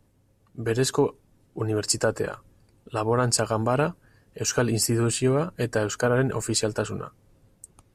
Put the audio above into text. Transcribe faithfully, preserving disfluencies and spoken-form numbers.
Berezko Unibertsitatea, Laborantza Ganbara, euskal instituzioa eta euskararen ofizialtasuna.